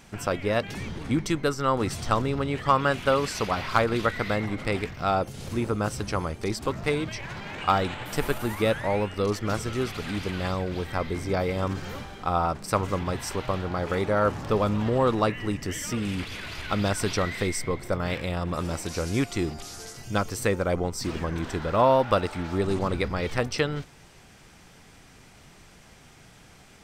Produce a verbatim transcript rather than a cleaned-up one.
I get. YouTube doesn't always tell me when you comment though, so I highly recommend you pay, uh, leave a message on my Facebook page. I typically get all of those messages, but even now with how busy I am, uh, some of them might slip under my radar, though I'm more likely to see a message on Facebook than I am a message on YouTube. Not to say that I won't see them on YouTube at all, but if you really want to get my attention,